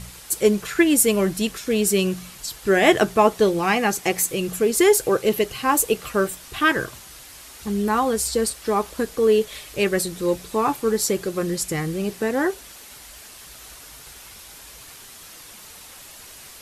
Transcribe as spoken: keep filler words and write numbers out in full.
increasing or decreasing spread about the line as x increases, or if it has a curved pattern. And now let's just draw quickly a residual plot for the sake of understanding it better.